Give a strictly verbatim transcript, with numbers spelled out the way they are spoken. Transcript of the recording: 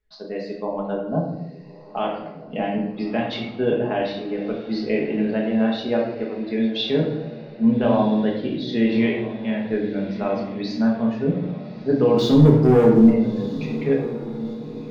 destek olmak adına. Artık yani bizden çıktı her şeyi yapıp biz elimizden gelen her şeyi yaptık, yapabileceğimiz bir şey yok. Bunun devamındaki süreci yönetebilmemiz lazım gibisinden konuşuyorum. Ve doğrusunun da bu olduğunu inanıyorum. Çünkü